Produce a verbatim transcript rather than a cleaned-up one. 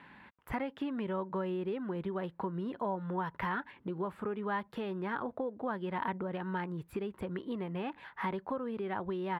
Tarĩki mĩrongo ĩrĩ mweri wa ikũmi o mwaka nĩguo bũrũri wa Kenya ũkũngũagĩra andũ arĩa manyitire itemi inene harĩ kũrũĩrĩra wĩyathi.